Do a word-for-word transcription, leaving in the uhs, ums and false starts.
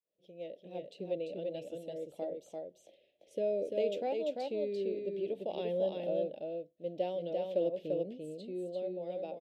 It have too many unnecessary carbs. carbs. So, so they traveled travel to, to the beautiful, beautiful island, island of Mindanao, Mindanao Philippines, Philippines to learn more about